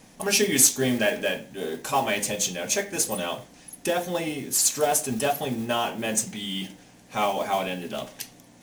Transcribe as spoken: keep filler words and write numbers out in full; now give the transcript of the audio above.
I'm going to show you a scream that, that uh, caught my attention. Now check this one out. Definitely stressed and definitely not meant to be how, how it ended up.